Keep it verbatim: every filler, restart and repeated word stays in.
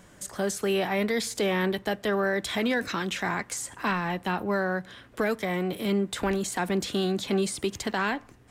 Closely, I understand that there were ten-year contracts uh, that were broken in twenty seventeen. Can you speak to that?